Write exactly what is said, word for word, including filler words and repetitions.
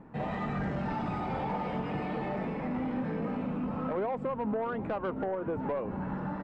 And we also have a mooring cover for this boat.